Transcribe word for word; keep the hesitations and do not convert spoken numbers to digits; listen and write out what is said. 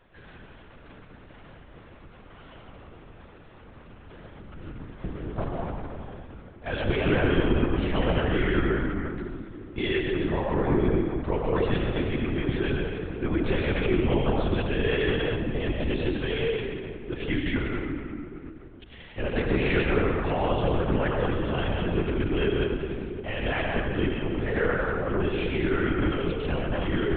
As we have shown here, in proper proportionality music, do we take a few moments today and anticipate the future? And I think we should pause and reflect on the times in which we live and actively prepare for this year, this calendar year,